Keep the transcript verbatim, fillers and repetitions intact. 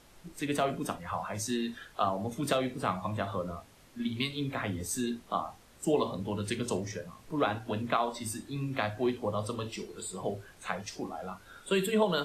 这个教育部长也好，还是呃我们副教育部长黄家和呢，里面应该也是啊、呃、做了很多的这个周旋啊，不然文高其实应该不会拖到这么久的时候才出来啦。所以最后呢，